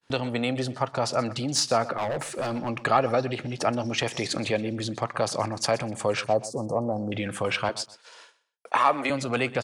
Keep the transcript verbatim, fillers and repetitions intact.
Wir nehmen diesen Podcast am Dienstag auf ähm, und gerade weil du dich mit nichts anderem beschäftigst und ja neben diesem Podcast auch noch Zeitungen vollschreibst und Online-Medien vollschreibst, haben wir uns überlegt, dass